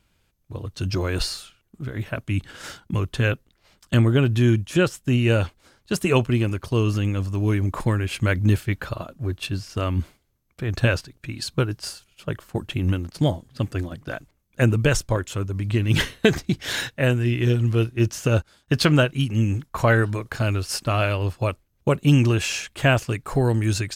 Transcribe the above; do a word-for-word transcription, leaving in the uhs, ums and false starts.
well, it's a joyous, very happy motet. And we're going to do just the uh, just the opening and the closing of the William Cornish Magnificat, which is a um, fantastic piece, but it's like fourteen minutes long, something like that. And the best parts are the beginning and the, and the end, but it's uh, it's from that Eton choir book kind of style of what, what English Catholic choral music